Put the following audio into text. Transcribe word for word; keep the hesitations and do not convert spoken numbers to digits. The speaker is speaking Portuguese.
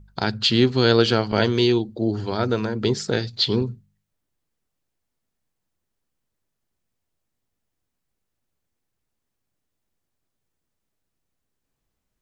Ativa, ela já vai meio curvada, né? Bem certinho.